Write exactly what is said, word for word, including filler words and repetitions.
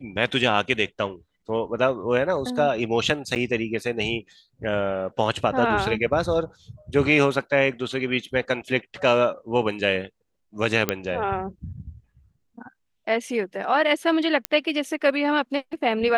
मैं तुझे आके देखता हूँ, तो मतलब वो है ना, उसका हाँ इमोशन सही तरीके से नहीं अ, पहुंच पाता दूसरे हाँ के पास, और जो कि हो सकता है एक दूसरे के बीच में कन्फ्लिक्ट का वो बन जाए, वजह बन जाए। हाँ। ऐसे ही होता है। और ऐसा मुझे लगता है कि जैसे कभी हम अपने फैमिली